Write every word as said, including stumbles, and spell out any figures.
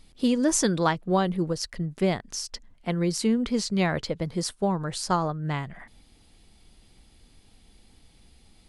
He listened like one who was convinced, and resumed his narrative in his former solemn manner.